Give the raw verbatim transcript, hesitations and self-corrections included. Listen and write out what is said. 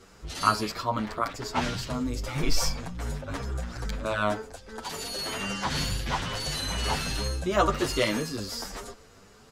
as is common practice, I understand, these days. uh, yeah, look at this game. This is